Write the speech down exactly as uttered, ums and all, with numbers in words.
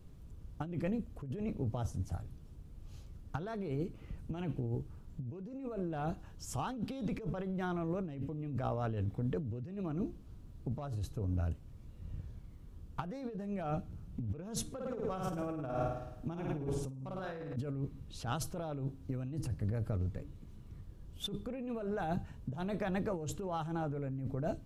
అందుకని కుజుని ఉపాసించాలి. అలాగే మనకు బుధుని వల్ల సాంకేతిక పరిజ్ఞానంలో నైపుణ్యం కావాలి అనుకుంటే బుధుని మనం ఉపాసిస్తూ ఉండాలి. అదేవిధంగా బృహస్పతి ఉపాసన వల్ల మనకు సంప్రదాయ విద్యలు, శాస్త్రాలు ఇవన్నీ చక్కగా కలుగుతాయి. శుక్రుని వల్ల ధన కనక వస్తు వాహనాదులన్నీ కూడా